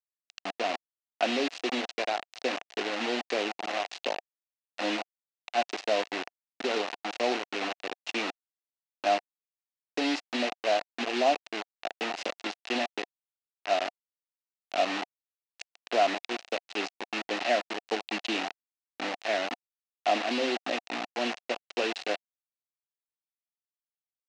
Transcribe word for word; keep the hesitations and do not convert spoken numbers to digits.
Again, a new significa sempre del mondo è una storia. And I have to tell you, you are uncontrollably in a gene. Now, things to make that more likely are things such as genetic uh, um, parameters, such as you've inherited a faulty gene from your parents, um, and they make them one step closer